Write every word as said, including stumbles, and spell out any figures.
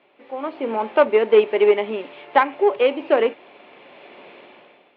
कौन मन्तव्य दे पारे नहीं।